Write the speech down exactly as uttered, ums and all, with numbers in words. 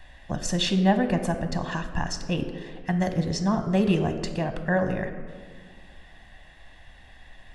Love says she never gets up until half past eight, and that it is not ladylike to get up earlier.